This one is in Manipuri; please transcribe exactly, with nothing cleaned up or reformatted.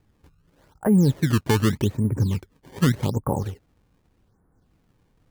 ꯑꯩ ꯉꯁꯤꯒꯤ ꯄ꯭ꯔꯖꯦꯟꯇꯦꯁꯟꯒꯤꯗꯃꯛ ꯁꯦꯝ ꯁꯥꯕ ꯀꯥꯎꯔꯦ꯫